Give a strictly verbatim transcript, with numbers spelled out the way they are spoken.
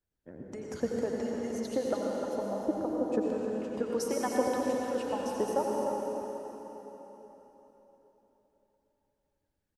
Des trucs, des, des skills dans l'informatique, par contre, tu peux, tu peux bosser n'importe où tu veux, je pense, c'est ça?